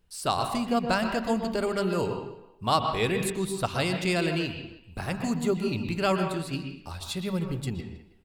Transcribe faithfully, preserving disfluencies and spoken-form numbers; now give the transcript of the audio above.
సాఫీగా bank account తెరవడంలో మా పేరెంట్స్కు సహాయం చేయాలని బ్యాంకు ఉద్యోగి ఇంటికి రావడం చూసి ఆశ్చర్యమనిపించింది.